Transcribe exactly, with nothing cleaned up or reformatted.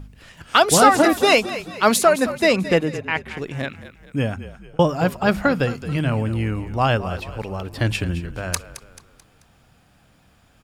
I'm well, starting to think. I'm starting to think that it's actually him. Yeah. Well, I've I've heard that you know when you lie a lot, you hold a lot of tension in your bag.